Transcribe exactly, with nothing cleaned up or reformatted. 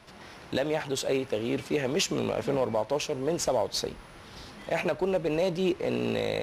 لم يحدث اي تغيير فيها، مش من ألفين وأربعتاشر، من سبعة وتسعين. احنا كنا بالنادي ان